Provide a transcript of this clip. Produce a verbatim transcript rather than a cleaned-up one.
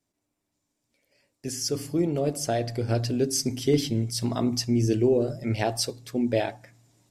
Bis zur frühen Neuzeit gehörte Lützenkirchen zum Amt Miselohe im Herzogtum Berg.